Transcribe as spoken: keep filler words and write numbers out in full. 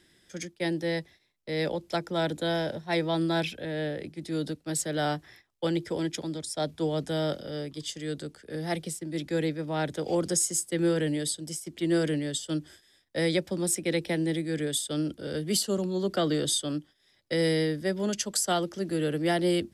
Çocukken de e, otlaklarda hayvanlar e, gidiyorduk mesela. on iki on üç on dört saat doğada e, geçiriyorduk. E, herkesin bir görevi vardı. Orada sistemi öğreniyorsun, disiplini öğreniyorsun. E, yapılması gerekenleri görüyorsun. E, bir sorumluluk alıyorsun. E, ve bunu çok sağlıklı görüyorum. Yani